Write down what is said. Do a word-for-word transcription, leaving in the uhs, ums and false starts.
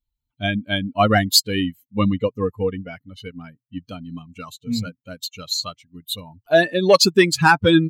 And and I rang Steve when we got the recording back, and I said, mate, you've done your mum justice. Mm. That That's just such a good song. And, and lots of things happened.